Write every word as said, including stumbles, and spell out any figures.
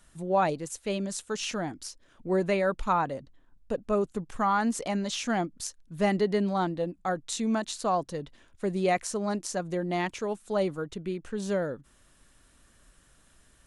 White is famous for shrimps, where they are potted, but both the prawns and the shrimps vended in London are too much salted for the excellence of their natural flavor to be preserved.